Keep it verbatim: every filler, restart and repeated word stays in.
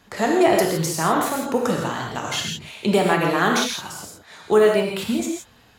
Können wir also dem Sound von Buckelwalen lauschen, in der Magellanstraße oder dem Kniss